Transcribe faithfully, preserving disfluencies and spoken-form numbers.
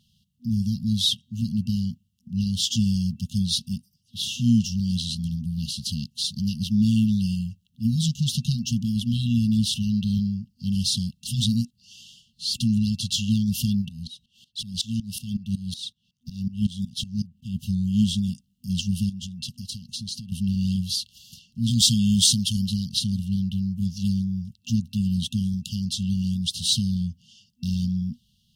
you know, that was written about last year because it huge rises in the number of acid attacks, and that was mainly, it was across the country, but it was mainly in East London and Essex, because it was often related to young offenders. So it's young offenders um, using it to rob people, using it as revenge attacks instead of knives. It was also used sometimes outside of London with young drug dealers going counter lines to sell um,